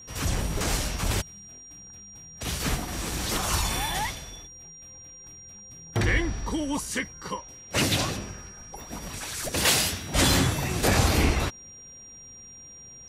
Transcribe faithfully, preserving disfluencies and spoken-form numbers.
電光石火。